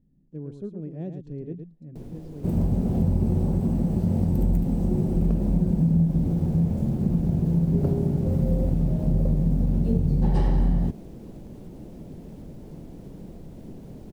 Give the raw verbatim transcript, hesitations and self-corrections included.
They were certainly agitated and